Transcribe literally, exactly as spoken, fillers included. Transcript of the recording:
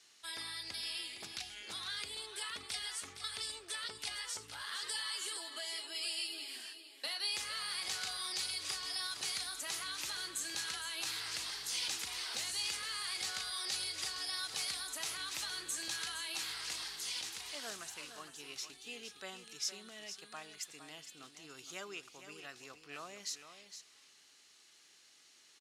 Εδώ είμαστε λοιπόν κυρίες και κύριοι, Πέμπτη σήμερα και πάλι στην ΕΡΤ Νοτίου Αιγαίου, η εκπομπή Ραδιοπλόες.